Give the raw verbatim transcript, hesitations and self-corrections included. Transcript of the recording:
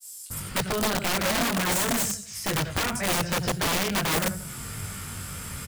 Jeg troede, at der var noget, man sætter frem eller tager tilbage, når det er.